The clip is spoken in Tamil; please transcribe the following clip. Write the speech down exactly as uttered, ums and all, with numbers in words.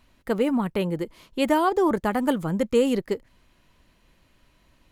நடக்கவே மாட்டேங்குது. ஏதாவது ஒரு தடங்கல் வந்துட்டே இருக்கு.